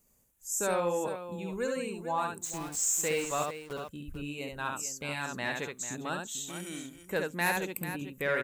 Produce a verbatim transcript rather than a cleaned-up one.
So you really want to save up the P P and not spam magic too much, because magic can be very